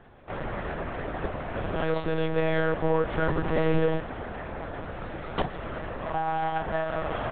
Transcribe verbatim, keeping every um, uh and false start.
I'm sitting there for Trevor Taylor.